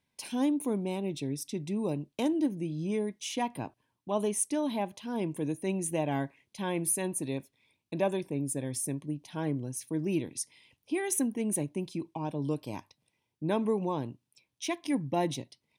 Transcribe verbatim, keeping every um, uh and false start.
Time for managers to do an end-of-the-year checkup while they still have time for the things that are time-sensitive and other things that are simply timeless for leaders. Here are some things I think you ought to look at. Number one, check your budget.